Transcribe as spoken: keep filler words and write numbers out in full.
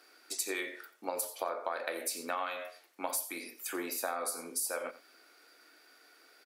two multiplied by eighty-nine must be three thousand seven hundred.